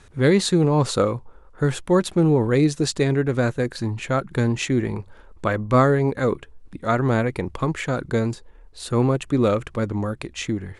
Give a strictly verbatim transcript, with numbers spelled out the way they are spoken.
Very soon also, her sportsmen will raise the standard of ethics in shotgun shooting by barring out the automatic and pump shotguns so much beloved by the market shooter.